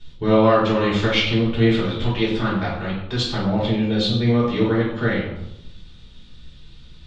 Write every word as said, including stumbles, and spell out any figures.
Well, alright, Johnny Fresh came up to me for the twentieth time that night. This time I want you to know something about the overhead crane.